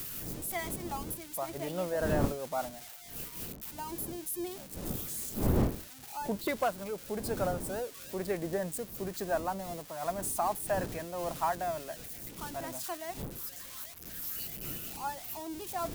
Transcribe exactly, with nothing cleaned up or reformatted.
इस तरह से लॉन्ग स्लीव्स में चाहिए இன்னும் வேற लेवल பாருங்க लॉन्ग स्लीव्स में குட்டி பசங்களுக்கு பிடிச்ச கலர்ஸ் பிடிச்ச டிசைன்ஸ் பிடிச்சது எல்லாமே வந்து எல்லாமே சாஃப்ட்டா இருக்கு எந்த ஒரு ஹார்டா இல்ல कांट्रास्ट कलर और ओनली टॉप